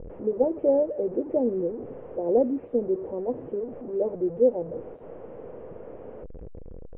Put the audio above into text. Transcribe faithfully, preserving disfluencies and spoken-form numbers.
Le vainqueur est déterminé par l'addition des points marqués lors des deux rencontres.